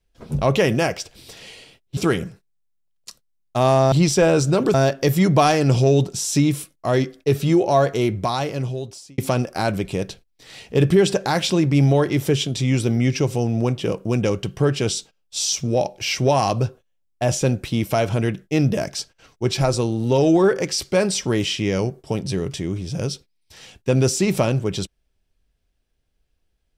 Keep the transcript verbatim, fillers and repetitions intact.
Okay, next. Three. Uh, he says, number uh, if you buy and hold C F, are if you are a buy and hold C fund advocate, it appears to actually be more efficient to use the mutual fund window, window to purchase Schwab S and P five hundred index, which has a lower expense ratio, zero point zero two, he says, than the C fund, which is